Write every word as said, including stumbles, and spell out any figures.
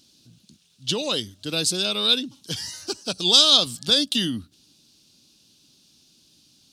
Joy. Did I say that already? Love. Thank you.